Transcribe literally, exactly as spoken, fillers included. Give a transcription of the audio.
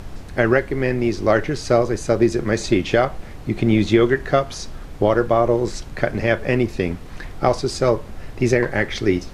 I recommend these larger cells. I sell these at my seed shop. You can use yogurt cups, water bottles, cut in half, anything. I also sell, these are actually